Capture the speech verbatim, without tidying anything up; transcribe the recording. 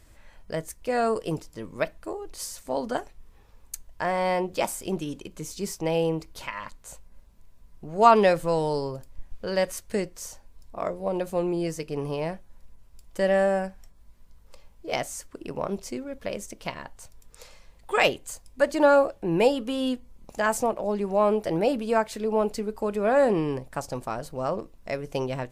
Let's go into the records folder. And yes, indeed, it is just named Cat. Wonderful. Let's put our wonderful music in here. Ta-da! Yes, we want to replace the cat. Great, but you know, maybe that's not all you want, and maybe you actually want to record your own custom files. Well, everything you have